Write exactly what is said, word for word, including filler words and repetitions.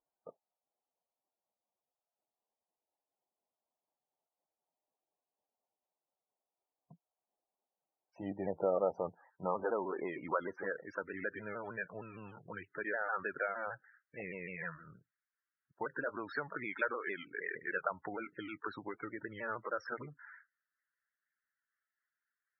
Sí, tienes toda razón. No, claro, eh, igual esa, esa película tiene una, un, una historia detrás eh, fuerte la producción, porque claro, el, eh, era tampoco el, el presupuesto que tenía para hacerlo.